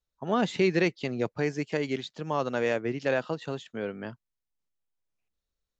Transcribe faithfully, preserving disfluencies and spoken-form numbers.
Ama şey direkt yani yapay zekayı geliştirme adına veya veriyle alakalı çalışmıyorum ya.